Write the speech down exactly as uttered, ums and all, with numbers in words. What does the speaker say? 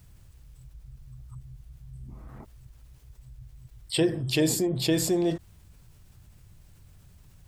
Ke- kesin kesinlikle